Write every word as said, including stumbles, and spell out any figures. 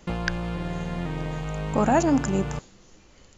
куражим клип.